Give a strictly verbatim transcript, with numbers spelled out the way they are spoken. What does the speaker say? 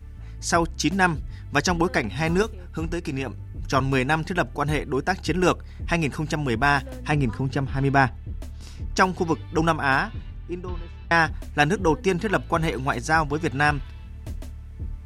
Sau chín năm và trong bối cảnh hai nước hướng tới kỷ niệm tròn mười năm thiết lập quan hệ đối tác chiến lược hai nghìn không trăm mười ba đến hai nghìn không trăm hai mươi ba. Trong khu vực Đông Nam Á, Indonesia là nước đầu tiên thiết lập quan hệ ngoại giao với Việt Nam